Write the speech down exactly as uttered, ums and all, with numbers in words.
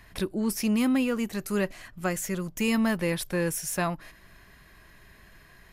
O cinema e a literatura vai ser o tema desta sessão